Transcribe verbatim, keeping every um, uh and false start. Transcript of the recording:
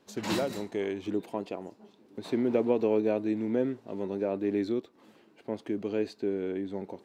Ce but-là, donc euh, je le prends entièrement. C'est mieux d'abord de regarder nous-mêmes avant de regarder les autres. Je pense que Brest, euh, ils ont encore